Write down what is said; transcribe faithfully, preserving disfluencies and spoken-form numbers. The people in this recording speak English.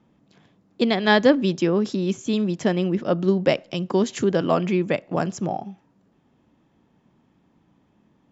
in another video he is seen returning with a blue bag and goes through the laundry rack once more